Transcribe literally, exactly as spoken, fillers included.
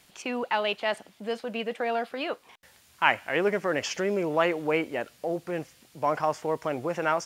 to L H S, this would be the trailer for you. Hi, are you looking for an extremely lightweight yet open bunkhouse floor plan with an outside